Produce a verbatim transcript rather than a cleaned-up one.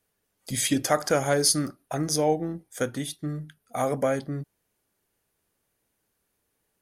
Die vier Takte heißen „ansaugen“, „verdichten“, „arbeiten“.